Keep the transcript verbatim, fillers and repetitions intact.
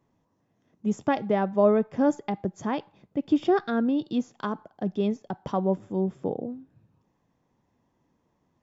despite their voracious appetite the kitchen army is up against a powerful foe